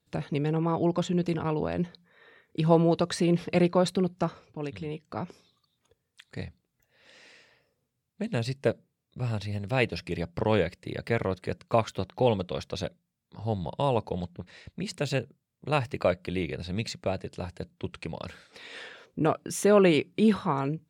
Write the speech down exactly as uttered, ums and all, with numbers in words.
nimenomaan ulkosynnytin alueen ihomuutoksiin erikoistunutta poliklinikkaa. Okei. Okay. Mennään sitten vähän siihen väitöskirjaprojektiin ja kerroitkin, että kaksituhattakolmetoista se homma alkoi, mutta mistä se lähti kaikki liikenteeseen? Miksi päätit lähteä tutkimaan? No se oli ihan